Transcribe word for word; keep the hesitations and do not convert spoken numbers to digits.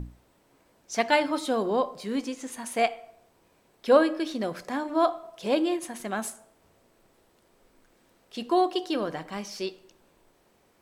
社会保障を充実させ、教育費の負担を軽減させます。気候危機を打開し、